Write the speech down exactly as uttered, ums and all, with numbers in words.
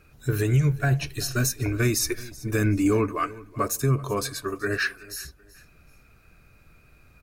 The new patch is less invasive than the old one, but still causes regressions.